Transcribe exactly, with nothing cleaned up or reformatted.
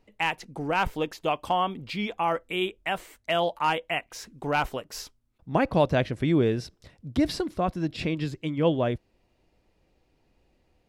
at graflix dot com, G R A F L I X, Graflix. My call to action for you is give some thought to the changes in your life